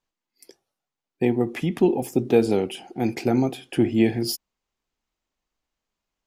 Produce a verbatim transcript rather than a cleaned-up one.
They were people of the desert, and clamored to hear his